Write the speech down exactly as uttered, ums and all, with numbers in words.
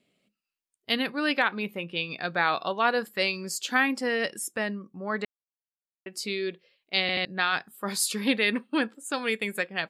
And it really got me thinking about a lot of things, trying to spend more days in gratitude and not frustrated with so many things that can happen.